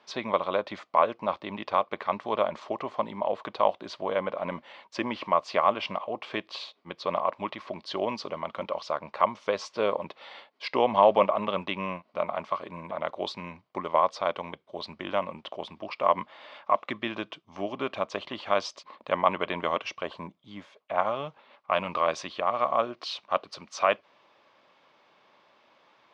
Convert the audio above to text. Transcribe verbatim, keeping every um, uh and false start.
Deswegen, weil relativ bald, nachdem die Tat bekannt wurde, ein Foto von ihm aufgetaucht ist, wo er mit einem ziemlich martialischen Outfit, mit so einer Art Multifunktions- oder man könnte auch sagen Kampfweste und Sturmhaube und anderen Dingen dann einfach in einer großen Boulevardzeitung mit großen Bildern und großen Buchstaben abgebildet wurde. Tatsächlich heißt der Mann, über den wir heute sprechen, Yves R., einunddreißig Jahre alt, hatte zum Zeitpunkt